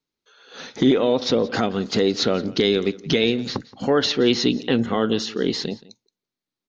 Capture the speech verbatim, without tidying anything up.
He also commentates on Gaelic games, horse racing and harness racing.